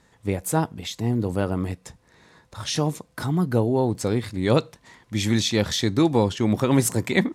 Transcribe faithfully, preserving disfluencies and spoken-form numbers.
ויצא בשניהם דובר אמת. תחשוב כמה גרוע הוא צריך להיות בשביל שיחשדו בו שהוא מוכר משחקים?